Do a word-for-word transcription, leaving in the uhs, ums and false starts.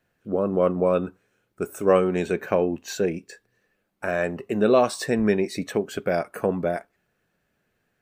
one one one, the throne is a cold seat. And in the last ten minutes he talks about combat.